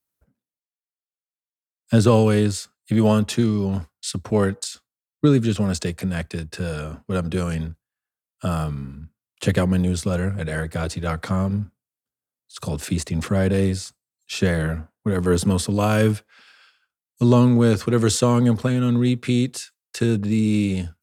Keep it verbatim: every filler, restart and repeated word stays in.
As always, if you want to support, really if you just want to stay connected to what I'm doing, um, check out my newsletter at eric gotti dot com. It's called Feasting Fridays. Share whatever is most alive, along with whatever song I'm playing on repeat to the